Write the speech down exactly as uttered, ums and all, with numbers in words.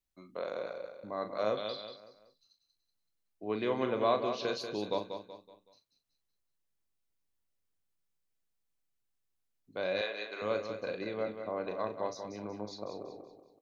ب- مع الابس. واليوم اللي بعده شيست وضهر. بقالي دلوقتي تقريبا حوالي أربع سنين ونص أو